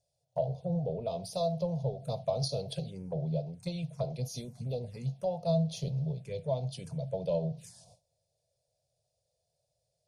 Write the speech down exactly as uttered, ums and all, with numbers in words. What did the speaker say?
航空母艦山東號甲板上出現無人機群嘅照片引起多間傳媒嘅關注同埋報導。